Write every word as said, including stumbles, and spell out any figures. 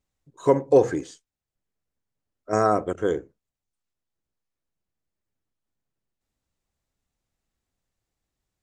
Home office. Ah, perfecto.